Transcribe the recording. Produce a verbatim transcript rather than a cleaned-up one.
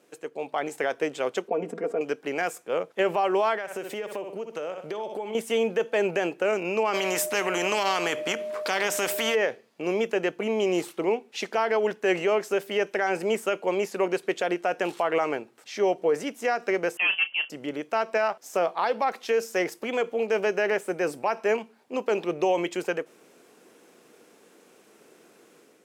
Este companii strategice sau ce condiții trebuie să îndeplinească, evaluarea să fie făcută de o comisie independentă, nu a Ministerului, nu a AMEPIP, care să fie numită de prim-ministru și care ulterior să fie transmisă comisiilor de specialitate în Parlament. Și opoziția trebuie să aibă posibilitatea să aibă acces, să exprime punct de vedere, să dezbatem, nu pentru două mii cinci sute de